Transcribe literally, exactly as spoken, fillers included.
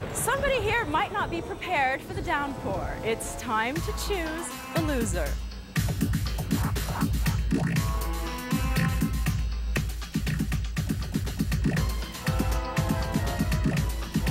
Somebody here might not be prepared for the downpour. It's time to choose the loser.